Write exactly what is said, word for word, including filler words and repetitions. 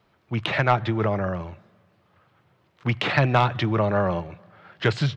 We cannot do it on our own. We cannot do it on our own. Just as